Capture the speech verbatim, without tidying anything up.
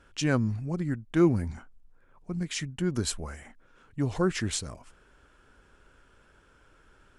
Jim, what are you doing? What makes you do this way? You'll hurt yourself.